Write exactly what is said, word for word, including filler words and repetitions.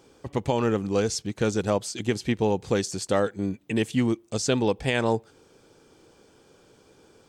a proponent of lists because it helps, it gives people a place to start. And, and if you assemble a panel